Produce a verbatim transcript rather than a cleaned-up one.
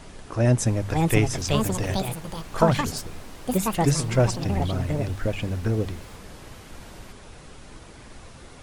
glancing at the glancing faces, at the faces of, the of the dead, cautiously, distrusting, distrusting my impressionability.